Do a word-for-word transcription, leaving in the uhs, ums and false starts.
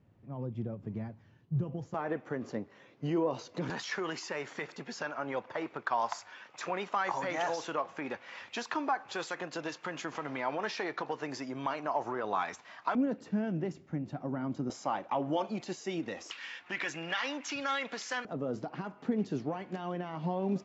Technology, don't forget. Double-sided printing. You are going to truly save fifty percent on your paper costs. twenty-five page oh, yes. Autodoc feeder. Just come back just a second to this printer in front of me. I want to show you a couple of things that you might not have realized. I'm going to turn this printer around to the side. I want you to see this, because ninety-nine percent of us that have printers right now in our homes